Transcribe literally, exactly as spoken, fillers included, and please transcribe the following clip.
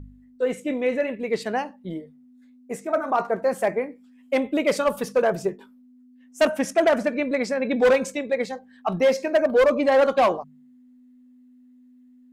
तो इसकी major implication है ये। इसके बाद हम बात करते हैं second implication of fiscal deficit. Sir fiscal deficit की इंप्लीकेशन यानी कि बोरोइंग्स की इंप्लीकेशन। अब देश के अंदर अगर बोरो की जाएगा तो क्या होगा,